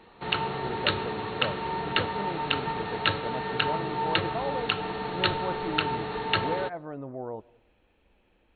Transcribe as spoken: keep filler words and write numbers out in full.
Wherever in the world.